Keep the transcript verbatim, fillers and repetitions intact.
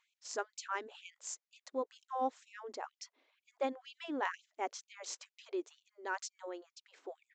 Some time hence it will be all found out, and then we may laugh at their stupidity in not knowing it before.